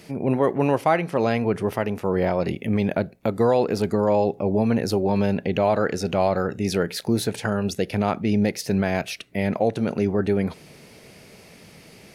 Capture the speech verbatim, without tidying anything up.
When we're when we're fighting for language, we're fighting for reality. I mean, a, a girl is a girl, a woman is a woman, a daughter is a daughter. These are exclusive terms. They cannot be mixed and matched. And ultimately, we're doing